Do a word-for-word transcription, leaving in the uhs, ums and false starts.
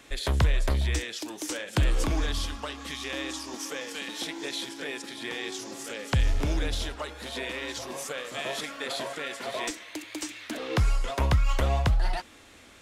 That shit fast cause your ass real fat. Move that shit right cause your ass real fat. Shake that shit fast cause your ass real fat. Move that shit right cause your ass real fat. Shake that shit fast cause your